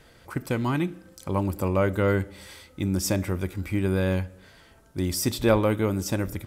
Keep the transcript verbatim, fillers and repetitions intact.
Crypto mining, along with the logo in the center of the computer there, the Citadel logo in the center of the